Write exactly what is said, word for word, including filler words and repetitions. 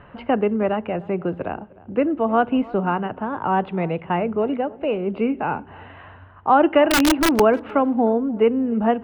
आज का दिन मेरा कैसे गुजरा। दिन बहुत ही सुहाना था। आज मैंने खाए गोलगप्पे, जी हाँ, और कर रही हूँ वर्क फ्रॉम होम। दिन भर